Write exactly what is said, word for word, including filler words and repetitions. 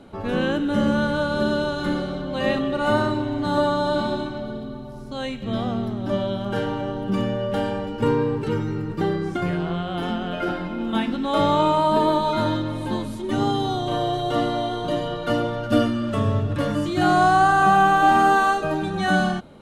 Que me lembram não sei bem se a mãe do nosso Senhor, se a minha